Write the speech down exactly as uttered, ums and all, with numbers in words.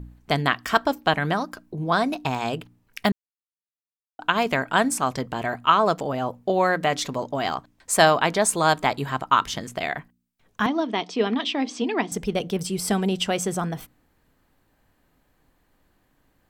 Then that cup of buttermilk, one egg, and either unsalted butter, olive oil, or vegetable oil. So I just love that you have options there. I love that too. I'm not sure I've seen a recipe that gives you so many choices on the